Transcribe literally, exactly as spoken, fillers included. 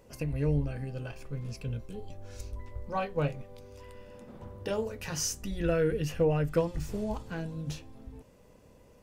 I think we all know who the left wing is going to be. Right wing. Del Castillo is who I've gone for, and